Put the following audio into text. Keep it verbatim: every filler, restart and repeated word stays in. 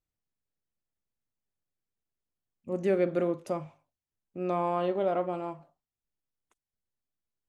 Oddio, che brutto. No, io quella roba no.